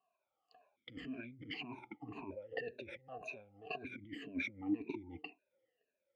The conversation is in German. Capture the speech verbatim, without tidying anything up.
Die Verein beschafft und verwaltet die finanziellen Mittel für die Forschung an der Klinik.